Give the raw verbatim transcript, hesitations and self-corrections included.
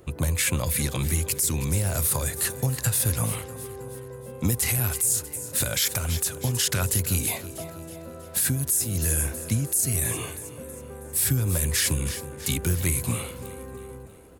und Menschen auf ihrem Weg zu mehr Erfolg und Erfüllung. Mit Herz, Verstand und Strategie. Für Ziele, die zählen. Für Menschen, die bewegen.